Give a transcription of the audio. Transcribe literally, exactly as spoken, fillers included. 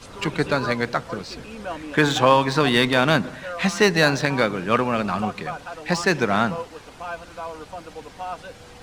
좋겠다는 생각이 딱 들었어요. 그래서 저기서 얘기하는 헷세에 대한 생각을 여러분하고 나눌게요. 헷세드란